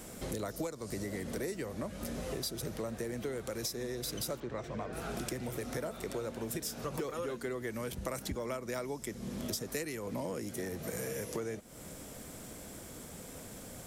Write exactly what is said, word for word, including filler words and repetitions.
del acuerdo que llegue entre ellos, ¿no? Ese es el planteamiento que me parece sensato y razonable y que hemos de esperar que pueda producirse. Yo, yo creo que no es práctico hablar de algo que es etéreo, ¿no? Y que eh, puede